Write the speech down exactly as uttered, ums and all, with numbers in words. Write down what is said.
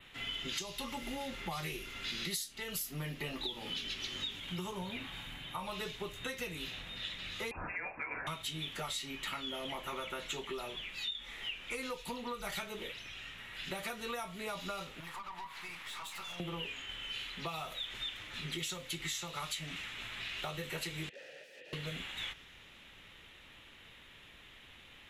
যতটুকু পারে distance maintain করুন। ধরুন আমাদের প্রত্যেকেরই এই হাঁচি কাশি ঠান্ডা মাথা ব্যথা চোখ লাল এই লক্ষণগুলো দেখা দেবে। দেখা দিলে আপনি আপনার নিকটবর্তী স্বাস্থ্যকেন্দ্র বা যেসব চিকিৎসক আছেন তাদের কাছে গিয়ে